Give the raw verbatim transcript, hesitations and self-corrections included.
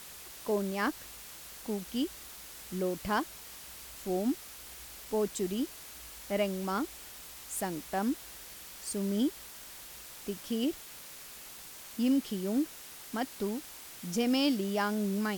Konyak, Kuki, Lotha, foam, Pochury, Rengma, ಸಂಗ್ಟಮ್, Sumi, ತಿಖೀರ್, Yimkhiung ಮತ್ತು ಜೆಮೆ ಲಿಯಾಂಗ್ಮೈ.